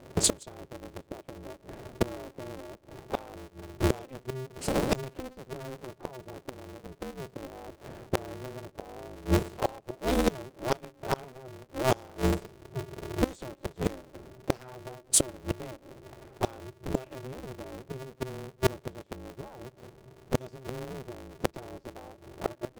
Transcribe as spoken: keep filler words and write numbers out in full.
society that is better than American. Um, but in some of the cases where the calls like the one that we previously had, where you're going to call this awful, you know, I, I have uh, resources here to have that sort of debate. Um, but at the end of the day, even if your position is right, it doesn't do anything to tell us about our